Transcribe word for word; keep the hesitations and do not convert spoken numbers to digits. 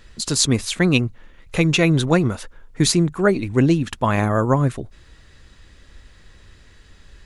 To Smith's ringing came James Weymouth, who seemed greatly relieved by our arrival.